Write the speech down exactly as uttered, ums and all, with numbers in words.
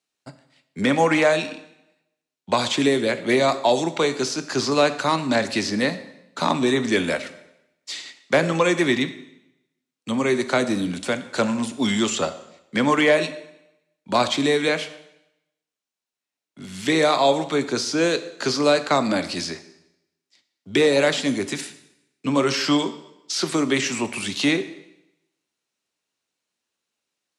Memorial Bahçelievler veya Avrupa Yakası Kızılay Kan Merkezi'ne kan verebilirler. Ben numarayı da vereyim. Numarayı da kaydedin lütfen. Kanınız uyuyorsa. Memorial Bahçelievler veya Avrupa Yakası Kızılay Kan Merkezi. B R H negatif. Numara şu: sıfır beş otuz iki